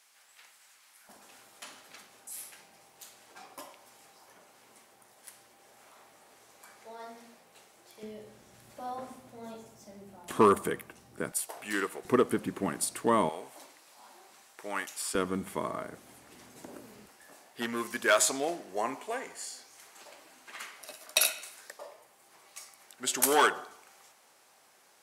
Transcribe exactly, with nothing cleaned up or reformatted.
One, two, twelve point seven five. Perfect. That's beautiful. Put up fifty points. twelve point seven five. He moved the decimal one place. Mister Ward.